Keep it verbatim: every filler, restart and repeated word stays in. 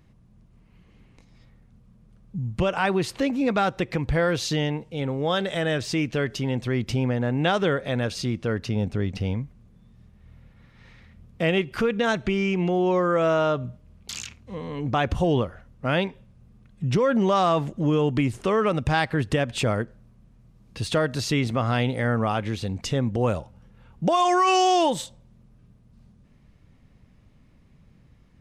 But I was thinking about the comparison in one N F C thirteen and three team and another N F C thirteen and three team. And it could not be more uh, bipolar, right? Jordan Love will be third on the Packers depth chart to start the season behind Aaron Rodgers and Tim Boyle. Boyle rules!